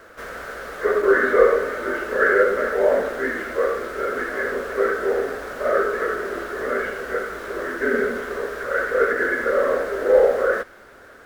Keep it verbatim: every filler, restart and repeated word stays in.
took Reese out of the position where he had to make a long speech, but instead became a political matter, political discrimination against the Soviet Union. So I tried to get him down off the wall.